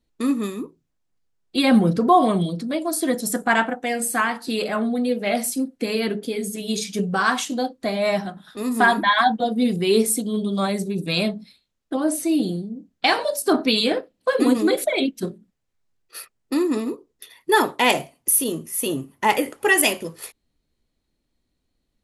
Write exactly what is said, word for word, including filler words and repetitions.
Uhum. E é muito bom, é muito bem construído. Se você parar para pensar que é um universo inteiro que existe debaixo da terra, Uhum. fadado a viver segundo nós vivemos. Então, assim, é uma distopia, foi muito bem Uhum. feito. Uhum. Não, é, sim, sim. É, por exemplo,